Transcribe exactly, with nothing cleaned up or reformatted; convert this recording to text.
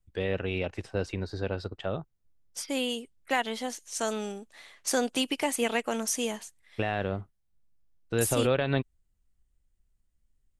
Perry, artistas así, no sé si habrás escuchado. Sí, claro, ellas son, son típicas y reconocidas. Claro. Entonces Sí, Aurora no